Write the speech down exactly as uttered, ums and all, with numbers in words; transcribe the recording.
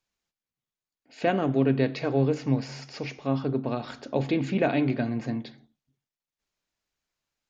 Ferner wurde der Terrorismus zur Sprache gebracht, auf den viele eingegangen sind.